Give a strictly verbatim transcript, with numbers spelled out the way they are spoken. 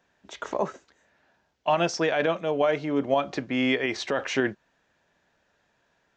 Honestly, I don't know why he would want to be a structured